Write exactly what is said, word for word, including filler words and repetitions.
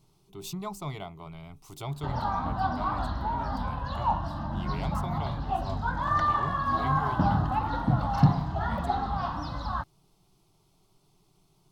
또 신경성이란 거는 부정적인 경험을 담당하는 정도로 나타나니까 이 외향성이라는 요소하고 매우 불행 요인이라고 불리는 왼쪽으로